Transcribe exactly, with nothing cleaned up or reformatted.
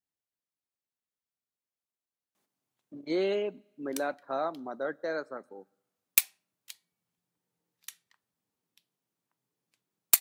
ये मिला था मदर टेरेसा को।